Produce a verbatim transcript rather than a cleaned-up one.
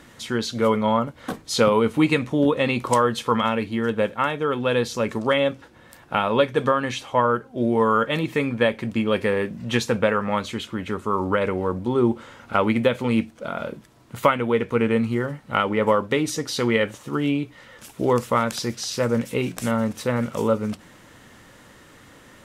going on. So if we can pull any cards from out of here that either let us like ramp, uh, like the Burnished Heart, or anything that could be like a just a better monstrous creature for red or blue, uh, we could definitely uh, find a way to put it in here. Uh, we have our basics, so we have three, four, five, six, seven, eight, nine, ten, eleven,